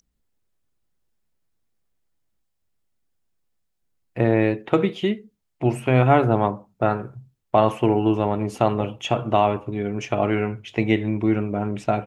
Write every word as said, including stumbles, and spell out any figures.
Ee, tabii ki Bursa'ya her zaman ben bana sorulduğu zaman insanları ça- davet ediyorum, çağırıyorum. İşte gelin buyurun ben misafir